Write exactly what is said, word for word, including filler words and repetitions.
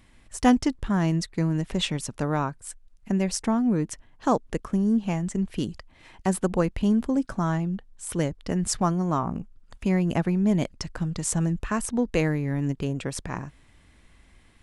Stunted pines grew in the fissures of the rocks, and their strong roots helped the clinging hands and feet as the boy painfully climbed, slipped, and swung along, fearing every minute to come to some impassable barrier in the dangerous path.